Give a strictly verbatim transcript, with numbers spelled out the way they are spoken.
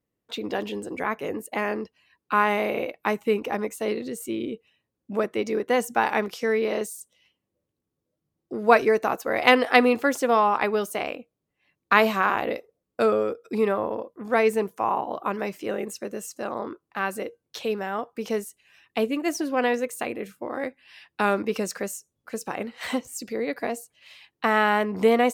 watching Dungeons and Dragons, and I I think I'm excited to see what they do with this, but I'm curious what your thoughts were. And I mean, first of all, I will say I had a, you know, rise and fall on my feelings for this film as it came out, because I think this was one I was excited for, um, because Chris Chris Pine, Superior Chris. And then I